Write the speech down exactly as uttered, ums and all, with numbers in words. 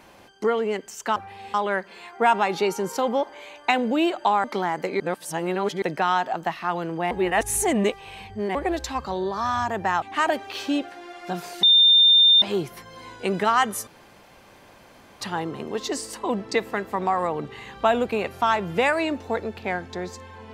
brilliant scholar, Rabbi Jason Sobel, and we are glad that you're there. You know, you're the God of the how and when. We're going to talk a lot about how to keep the faith in God's timing, which is so different from our own, by looking at five very important characters